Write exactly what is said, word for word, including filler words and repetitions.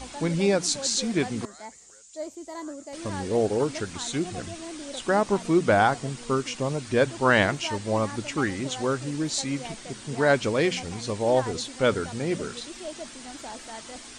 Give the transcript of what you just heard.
When he had succeeded in from the old orchard to suit him, Scrapper flew back and perched on a dead branch of one of the trees, where he received the congratulations of all his feathered neighbors.